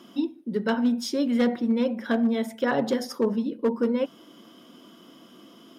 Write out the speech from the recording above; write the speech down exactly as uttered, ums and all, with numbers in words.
de Barvišić, Čaplinek, Gramjačka, Jastroví, Okonek.